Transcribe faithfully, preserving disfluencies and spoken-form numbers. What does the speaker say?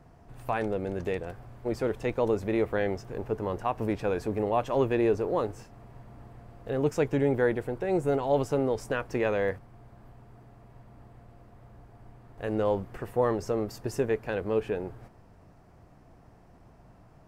find them in the data. We sort of take all those video frames and put them on top of each other so we can watch all the videos at once. And it looks like they're doing very different things, then all of a sudden they'll snap together and they'll perform some specific kind of motion.